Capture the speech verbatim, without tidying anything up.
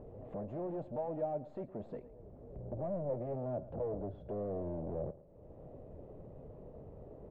for Julius Bolyag's secrecy. Why have you not told this story uh,